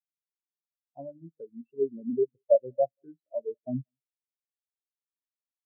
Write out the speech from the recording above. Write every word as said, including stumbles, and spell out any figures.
Elements are usually limited to feather dusters, although some